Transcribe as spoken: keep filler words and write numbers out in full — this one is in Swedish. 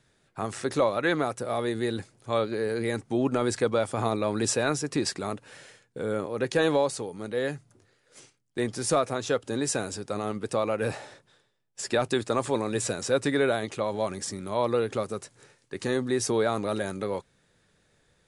Han förklarade ju med att ja, vi vill ha rent bord när vi ska börja förhandla om licens i Tyskland. Uh, och det kan ju vara så, men det, det är inte så att han köpte en licens utan han betalade skatt utan att få någon licens. Jag tycker det där är en klar varningssignal och det är klart att det kan ju bli så i andra länder också.